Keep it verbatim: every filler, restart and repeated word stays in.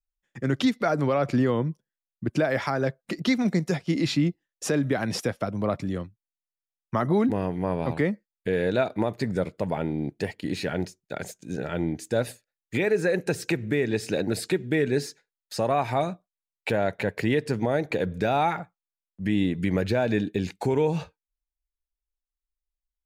إنه كيف بعد مباراة اليوم بتلاقي حالك كيف ممكن تحكي إشي سلبي عن ستيف بعد مباراة اليوم؟ معقول؟ ما ما بعرف. أوكي إيه لا ما بتقدر طبعا تحكي إشي عن عن ستيف غير إذا أنت سكيب بيلس، لأنه سكيب بيلس بصراحة ك ككرياتيف مايند كإبداع بمجال الكره